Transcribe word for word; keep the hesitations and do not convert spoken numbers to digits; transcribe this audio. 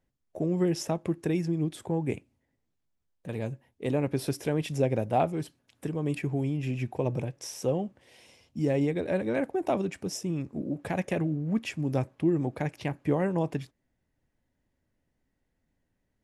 conversar por três minutos com alguém, tá ligado? Ele era uma pessoa extremamente desagradável, extremamente ruim de, de colaboração. E aí a galera, a galera comentava do tipo assim, o, o cara que era o último da turma, o cara que tinha a pior nota de